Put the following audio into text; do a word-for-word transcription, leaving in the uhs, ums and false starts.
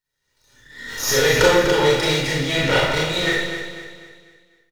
Ces récoltes ont été étudiées par Émile